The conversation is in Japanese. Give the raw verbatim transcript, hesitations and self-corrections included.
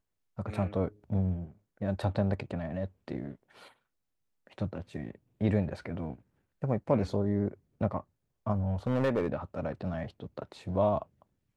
なんかちゃんと、うん、いや、ちゃんとやんなきゃいけないよねっていう人たちいるんですけど、でも一方でそういう、なんか、あの、そのレベルで働いてない人たちは、